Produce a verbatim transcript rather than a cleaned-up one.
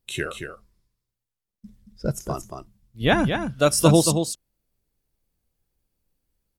cure. cure. So that's fun, that's, fun. Yeah, yeah. That's the that's whole. The whole